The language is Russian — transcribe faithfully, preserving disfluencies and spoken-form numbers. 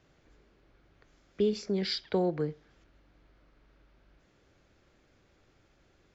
песня чтобы